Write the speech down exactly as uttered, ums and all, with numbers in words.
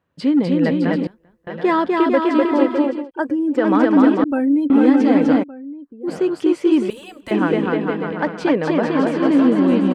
مجھے نہیں لگتا کہ آپ کے بچے کو اگلی جماعت میں پڑھنے دیا جائے گا. اسے کسی بھی امتحان میں اچھے نمبر حاصل نہیں ہوئے ہیں.